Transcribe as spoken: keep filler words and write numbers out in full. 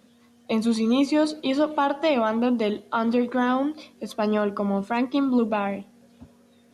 En sus inicios hizo parte de bandas del underground español como Franklin Blue Barry.